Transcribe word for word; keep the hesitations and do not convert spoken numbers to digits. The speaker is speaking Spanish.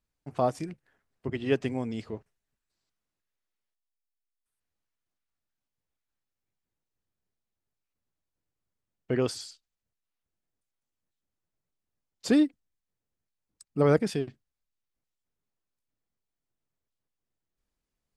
Fácil, porque yo ya tengo un hijo. Pero s- sí, la verdad que sí.